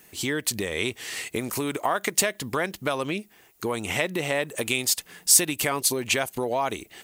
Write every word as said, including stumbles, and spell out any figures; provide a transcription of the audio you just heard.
here today include architect Brent Bellamy going head-to-head against City Councillor Jeff Brawadi.